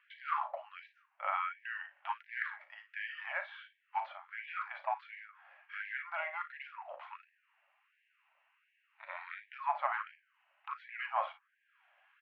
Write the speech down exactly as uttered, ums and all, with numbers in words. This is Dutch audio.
precies aankondigt. Uh, nu, dat is een I D S. Wat ze willen is dat ze herinneringen kunnen opvangen. Mm-hmm. Dus wat zou je willen? Dat is jullie was.